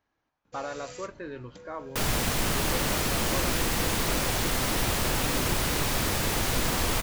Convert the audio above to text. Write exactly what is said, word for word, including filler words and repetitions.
Para la suerte de los cabos,